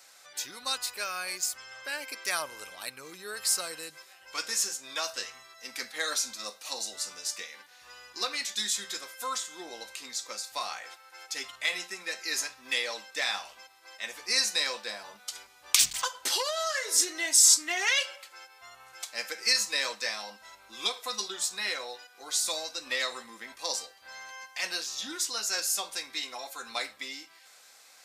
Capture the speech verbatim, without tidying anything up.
Too much, guys. Back it down a little. I know you're excited. But this is nothing in comparison to the puzzles in this game. Let me introduce you to the first rule of King's Quest five. Take anything that isn't nailed down. And if it is nailed down... A poisonous snake? And if it is nailed down, look for the loose nail or solve the nail removing puzzle. And as useless as something being offered might be,